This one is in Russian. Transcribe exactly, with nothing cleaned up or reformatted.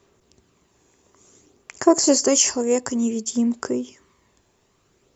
как создать человека невидимкой